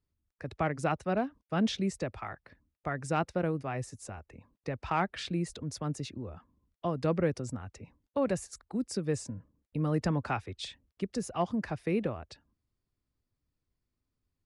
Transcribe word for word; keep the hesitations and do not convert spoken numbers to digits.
Kad Park Satwara? Wann schließt der Park? Park Satwara u dvadeset sati. Der Park schließt um zwanzig Uhr. Oh, dobro je to znati. Oh, das ist gut zu wissen. Ima li tamo kafić? Gibt es auch ein Café dort?